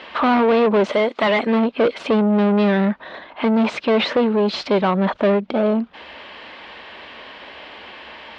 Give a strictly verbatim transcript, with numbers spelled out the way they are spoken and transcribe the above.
Far away was it that at night it seemed no nearer, and they scarcely reached it on the third day.